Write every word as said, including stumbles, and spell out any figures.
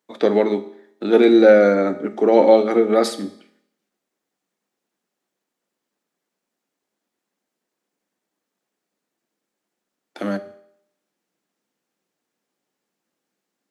أكتر برضه غير ال- القراءة غير الرسم. تمام.